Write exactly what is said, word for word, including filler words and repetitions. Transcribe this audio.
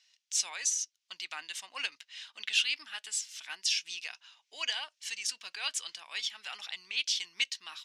Zeus und die Bande vom Olymp. Und geschrieben hat es Franz Schwieger. Oder für die Supergirls unter euch haben wir auch noch ein Mädchen-Mitmach-